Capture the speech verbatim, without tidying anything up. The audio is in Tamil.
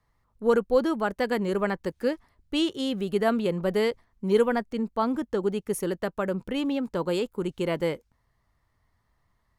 ஒரு பொது வர்த்தக நிறுவனத்துக்கு, பி.இ விகிதம் என்பது நிறுவனத்தின் பங்குத் தொகுதிக்கு செலுத்தப்படும் பிரீமியம் தொகையைக் குறிக்கிறது.